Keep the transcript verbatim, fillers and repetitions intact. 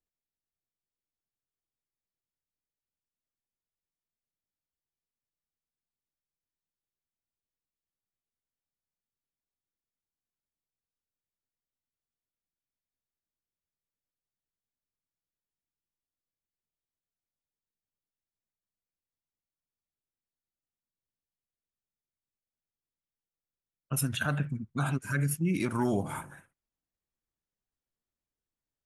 اصلا مش عارف، احلى حاجه فيه الروح.